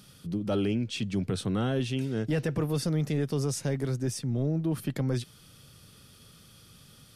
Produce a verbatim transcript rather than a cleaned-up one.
do, da lente de um personagem, né? E até por você não entender todas as regras desse mundo, fica mais...